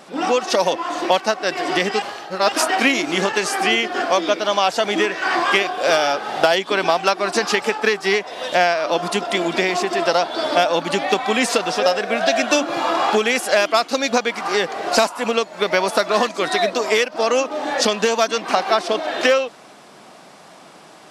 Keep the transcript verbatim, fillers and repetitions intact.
সহ অর্থাৎ যেহেতু স্ত্রী নিহতের স্ত্রী অজ্ঞাতনামা আসামিদেরকে দায়ী করে মামলা করেছেন, সেক্ষেত্রে যে অভিযোগটি উঠে এসেছে যারা অভিযুক্ত পুলিশ সদস্য তাদের বিরুদ্ধে কিন্তু পুলিশ প্রাথমিকভাবে শাস্তিমূলক ব্যবস্থা গ্রহণ করছে, কিন্তু এরপরও সন্দেহভাজন থাকা সত্ত্বেও